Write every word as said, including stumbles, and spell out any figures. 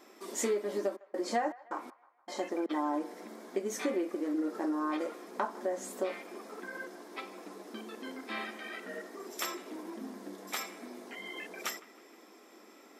Se vi è piaciuta questa ricetta lasciate un like ed iscrivetevi al mio canale. A presto!